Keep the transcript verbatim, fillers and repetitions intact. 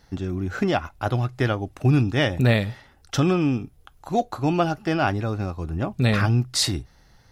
이제 우리 흔히 아동 학대라고 보는데 네. 저는 꼭 그것만 학대는 아니라고 생각하거든요. 네. 방치,